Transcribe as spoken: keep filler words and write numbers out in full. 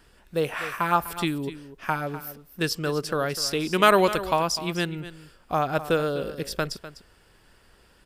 They have to have this militarized state, no matter what the cost, even uh, at the expense